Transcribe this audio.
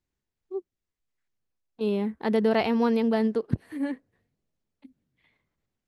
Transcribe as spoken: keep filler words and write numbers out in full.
Iya, ada Doraemon yang bantu.